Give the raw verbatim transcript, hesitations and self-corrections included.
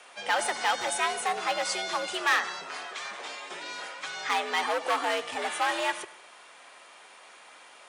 九十九 percent 身體嘅酸痛添啊！係咪好過去 California？